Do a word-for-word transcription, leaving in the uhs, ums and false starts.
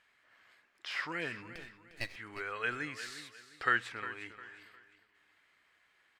trend, if you will, at least personally.